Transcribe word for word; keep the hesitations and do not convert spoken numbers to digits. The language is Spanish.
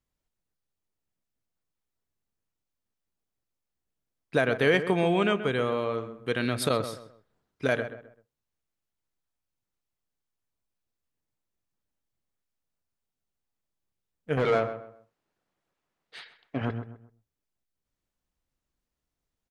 Claro, te ves como uno, pero, pero no sos. Claro. Es verdad. Es verdad.